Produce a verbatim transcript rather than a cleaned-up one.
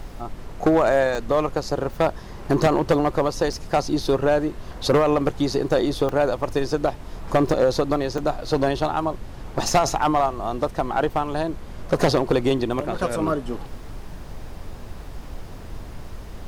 kuwa doolarka sarrifa intaan u tagno kaba sayska kaas ii soo raadi sarwaal lambarkiisa inta ii soo raadi afartan iyo saddex soddon iyo saddex soddon iyo shan camal wax saas camal aan dadka macrifaan lahayn dadkaas aan kala geen jirnay markaan Soomaali joogto